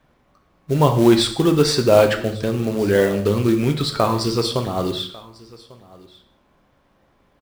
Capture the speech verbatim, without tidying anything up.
Uma rua escura da cidade contendo uma mulher andando e muitos carros estacionados.